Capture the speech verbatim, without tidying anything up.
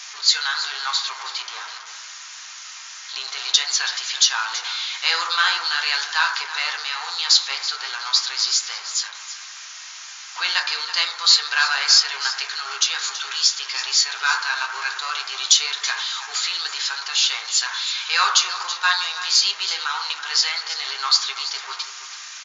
funzionando il nostro quotidiano. L'intelligenza artificiale è ormai una realtà che permea ogni aspetto della nostra esistenza. Quella che un tempo sembrava essere una tecnologia futuristica riservata a laboratori di ricerca o film di fantascienza è oggi un compagno invisibile ma onnipresente nelle nostre vite quotidiane.